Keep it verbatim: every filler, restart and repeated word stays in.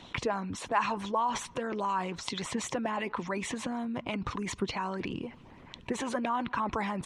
victims that have lost their lives due to systematic racism and police brutality. This is a non-comprehensive